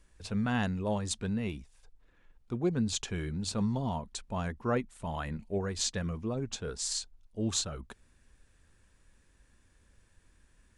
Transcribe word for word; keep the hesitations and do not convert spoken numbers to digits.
that a man lies beneath. The women's tombs are marked by a grapevine or a stem of lotus, also